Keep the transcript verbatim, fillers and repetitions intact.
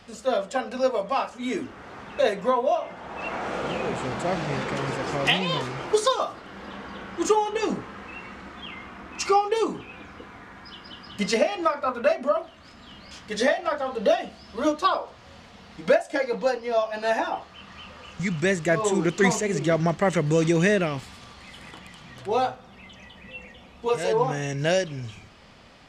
and stuff, trying to deliver a box for you. Better grow up. And what's up? What you gonna do? What you gonna do? Get your head knocked out today, bro. Get your head knocked out today. Real talk. You best carry your butt in, your, in the house. You best got oh, two to three seconds to get out my profit, blow your head off. What? What? Say what? Man, nothing.